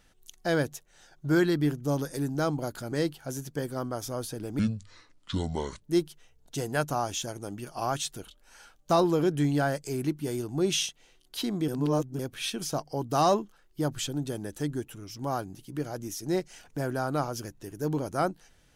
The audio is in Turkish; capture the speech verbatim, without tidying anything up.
Evet, böyle bir dalı elinden bırakan melek, Hazreti Peygamber sallallahu aleyhi ve sellemin cömertlik cennet ağaçlarından bir ağaçtır. Dalları dünyaya eğilip yayılmış, kim bir nıla yapışırsa o dal yapışanı cennete götürür malindeki bir hadisini Mevlana Hazretleri de buradan